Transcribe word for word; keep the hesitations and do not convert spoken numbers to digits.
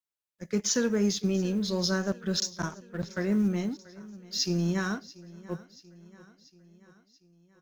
Aquests serveis mínims els ha de prestar, preferentment, si n'hi ha, el